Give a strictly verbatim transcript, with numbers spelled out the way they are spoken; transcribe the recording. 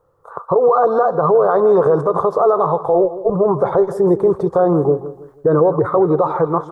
هو قال لا، ده هو يعني غلبان خالص، قال انا هقاومهم بحيث انك انت تنجو. يعني هو بيحاول يضحي بنفسه